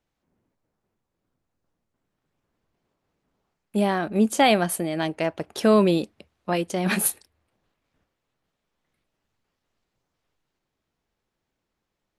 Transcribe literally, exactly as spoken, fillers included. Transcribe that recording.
いや、見ちゃいますね。なんかやっぱ興味湧いちゃいます。